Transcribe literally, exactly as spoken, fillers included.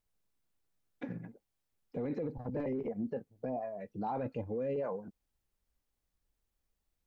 طب انت بتحبها ايه؟ يعني انت بتحبها تلعبها كهوايه ولا